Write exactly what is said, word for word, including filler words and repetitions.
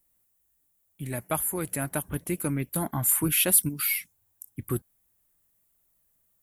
Il a parfois été interprété comme étant un fouet chasse-mouches. Hypothèse.